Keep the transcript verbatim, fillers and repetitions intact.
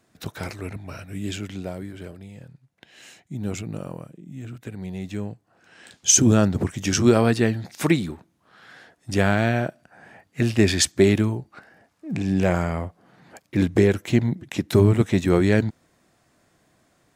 tocarlo, hermano, y esos labios se abrían y no sonaba, y eso terminé yo sudando, porque yo sudaba ya en frío, ya el desespero, la, el ver que, que todo lo que yo había